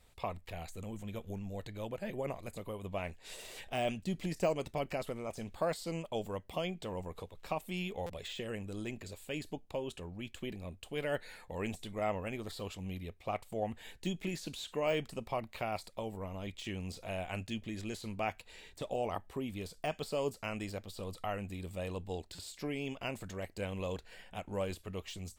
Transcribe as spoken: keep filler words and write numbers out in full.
podcast. I know we've only got one more to go, but hey, why not? Let's not go out with a bang. Um, do please tell them about the podcast, whether that's in person, over a pint, or over a cup of coffee, or by sharing the link as a Facebook post, or retweeting on Twitter, or Instagram, or any other social media platform. Do please subscribe to the podcast over on iTunes, uh, and do please listen back to all our previous episodes, and these episodes are indeed available to stream and for direct download at rise productions